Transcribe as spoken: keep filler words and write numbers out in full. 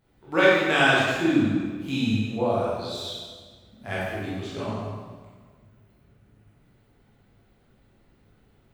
recognized who he was after he was gone.